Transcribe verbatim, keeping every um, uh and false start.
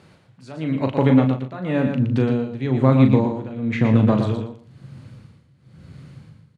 Zanim odpowiem na to pytanie, dwie uwagi, bo wydają mi się one bardzo